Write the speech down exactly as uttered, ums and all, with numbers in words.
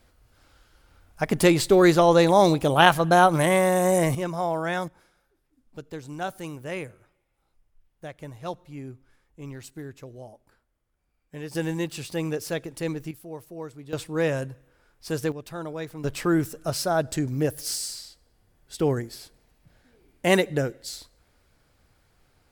I could tell you stories all day long we can laugh about and eh, him haul around, but there's nothing there that can help you in your spiritual walk. And isn't it interesting that Second Timothy four four, as we just read, says they will turn away from the truth aside to myths, stories, anecdotes.